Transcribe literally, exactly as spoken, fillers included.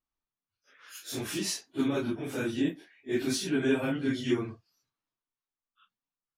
Son fils, Thomas de Pontfavier, est aussi le meilleur ami de Guillaume.